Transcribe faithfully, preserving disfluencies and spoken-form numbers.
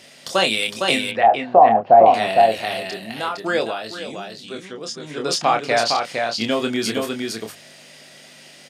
playing, playing in that in song, which I had, had, had not did realize. Not realize you, you, if you're listening to this podcast, podcast, you know the music. You know the music of.